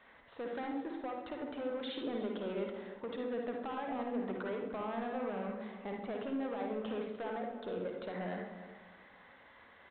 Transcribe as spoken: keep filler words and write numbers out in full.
Sir Francis walked to the table she indicated, which was at the far end of the great barn of a room, and taking the writing case from it, gave it to her.